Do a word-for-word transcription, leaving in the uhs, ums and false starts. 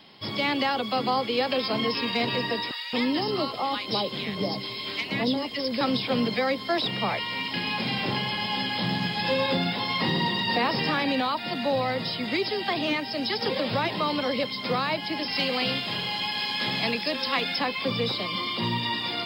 Stand out above all the others on this event is the tremendous off-light you get. And that's where this comes from the very first part. Fast timing off the board. She reaches the handstand just at the right moment. Her hips drive to the ceiling. And a good tight tuck position.